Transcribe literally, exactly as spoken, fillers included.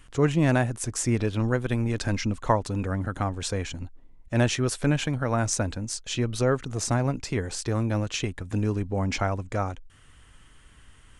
Georgiana had succeeded in riveting the attention of Carlton during her conversation, and as she was finishing her last sentence, she observed the silent tear stealing down the cheek of the newly born child of God.